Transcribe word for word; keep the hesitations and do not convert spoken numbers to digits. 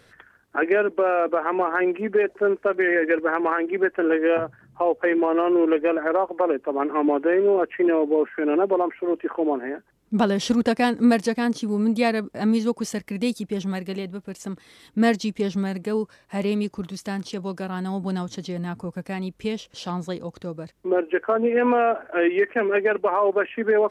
اگر به هماهنگی بتن طبیعی اگر به هماهنگی بتن لگه هاوپیمانان و لگل عراق بله طبعا آماده این و چین و با شوێنانە بەڵام شروطی خۆمان هەیە. بەڵێ شروطەکان مەرجەکان چی بوو؟ من دیارە ئەمیز وەکو سەرکردەیەکی پێشمەرگە لێت بپرسم مەرجی پێشمەرگە و هەرێمی کوردستان چیە بۆ گەڕانەوە بۆ ناوچە جێناکۆکەکانی پێش شانزەی ئۆکتۆبەر؟ مەرجەکانی ئێمە یەکەم ئەگەر بە هاوبەشی بێ